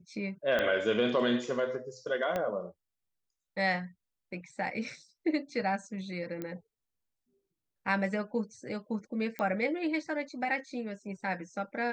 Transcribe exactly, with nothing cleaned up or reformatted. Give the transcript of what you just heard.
É, mas eventualmente você vai ter que esfregar ela, né? É, tem que sair, tirar a sujeira, né? Ah, mas eu curto, eu curto comer fora, mesmo em restaurante baratinho, assim, sabe? Só pra